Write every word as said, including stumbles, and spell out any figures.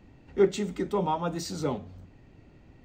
eu tive que tomar uma decisão.